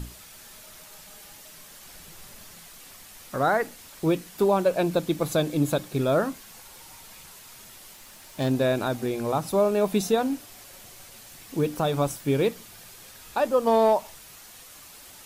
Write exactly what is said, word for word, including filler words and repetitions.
Alright, with two hundred thirty percent insect killer. And then I bring Laswell Neovision with Taiva Spirit. I don't know